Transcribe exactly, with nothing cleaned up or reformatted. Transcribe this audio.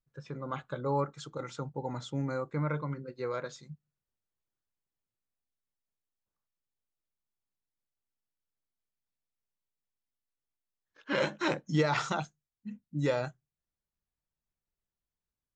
está haciendo más calor, que su color sea un poco más húmedo. ¿Qué me recomiendas llevar así? Ya, ya.